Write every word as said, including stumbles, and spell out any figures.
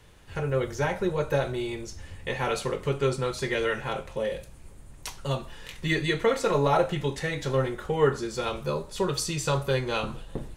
how to know exactly what that means and how to sort of put those notes together and how to play it. Um, the, the approach that a lot of people take to learning chords is um, they'll sort of see something um,